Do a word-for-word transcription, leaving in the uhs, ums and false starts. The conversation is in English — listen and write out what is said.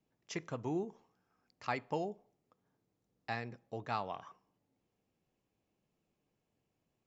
Chic-A-Boo, Typo, and Ogawa.